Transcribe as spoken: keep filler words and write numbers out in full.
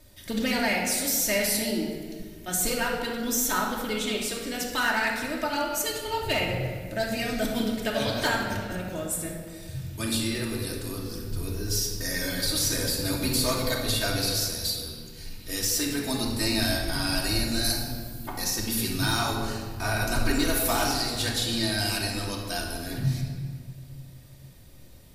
Tudo bem, Alex, sucesso, hein? Passei lá pelo, no sábado, falei, gente, se eu quisesse parar aqui, eu ia parar lá no centro de Vila Velha, para vir andando, que estava lotado na costa. Bom dia, bom dia a todos e todas. É, é sucesso, né? O Beach Soccer Capixaba é sucesso. É, sempre quando tem a, a arena, é semifinal, a, na primeira fase a gente já tinha a arena lotada, né?